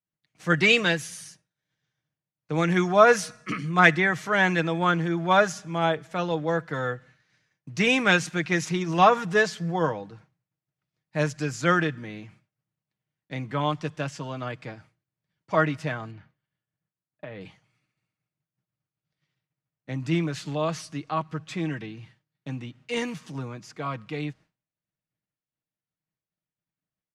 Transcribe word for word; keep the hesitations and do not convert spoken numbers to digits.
For Demas, the one who was my dear friend and the one who was my fellow worker, Demas, because he loved this world, has deserted me and gone to Thessalonica, party town A. And Demas lost the opportunity and the influence God gave.